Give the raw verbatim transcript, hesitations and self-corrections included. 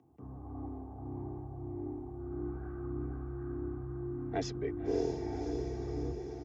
That's a big bull.